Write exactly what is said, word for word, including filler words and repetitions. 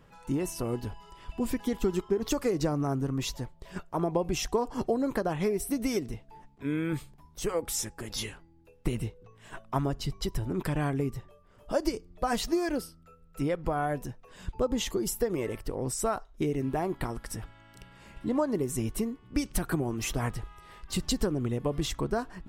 diye sordu. Bu fikir çocukları çok heyecanlandırmıştı. Ama babişko onun kadar hevesli değildi. Hmm, çok sıkıcı dedi. Ama Çıt Çıt Hanım kararlıydı. Hadi başlıyoruz diye bağırdı. Babişko istemeyerek de olsa yerinden kalktı. Limon ile Zeytin bir takım olmuşlardı. Çıt Çıt Hanım ile babişko da